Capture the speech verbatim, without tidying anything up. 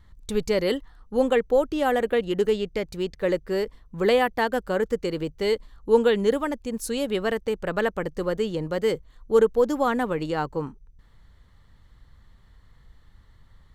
ட்விட்டரில் உங்கள் போட்டியாளர்கள் இடுகையிட்ட ட்வீட்களுக்கு விளையாட்டாக கருத்து தெரிவித்து உங்கள் நிறுவனத்தின் சுயவிவரத்தை பிரபலப்படுத்துவது என்பது ஒரு பொதுவான வழியாகும்.